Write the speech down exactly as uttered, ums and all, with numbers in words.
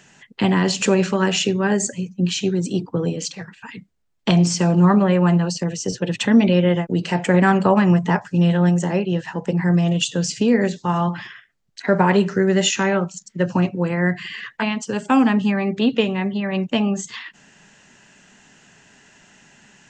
And as joyful as she was, I think she was equally as terrified. And so normally when those services would have terminated, we kept right on going with that prenatal anxiety of helping her manage those fears while her body grew with this child to the point where I answer the phone, I'm hearing beeping, I'm hearing things.